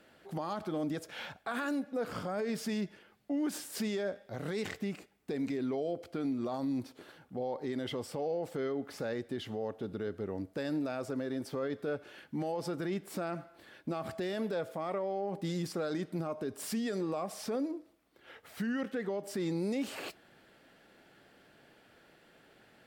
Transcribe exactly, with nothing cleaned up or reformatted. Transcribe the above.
gewartet und jetzt endlich können sie ausziehen Richtung dem gelobten Land, wo ihnen schon so viel gesagt ist worden darüber. Und dann lesen wir in zweiten Mose dreizehn, nachdem der Pharao die Israeliten hatte ziehen lassen, führte Gott sie nicht